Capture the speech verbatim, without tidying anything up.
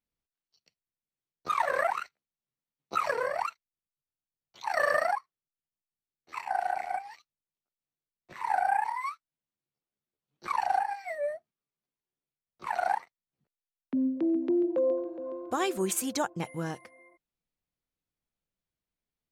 by voicey dot network.